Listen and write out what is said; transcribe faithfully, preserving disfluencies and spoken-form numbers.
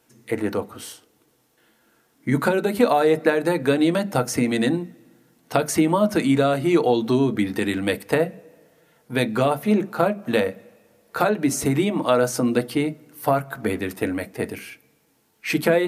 elli dokuz. Yukarıdaki ayetlerde ganimet taksiminin taksimat-ı ilahi olduğu bildirilmekte ve gafil kalple kalbi selim arasındaki fark belirtilmektedir. Şikayet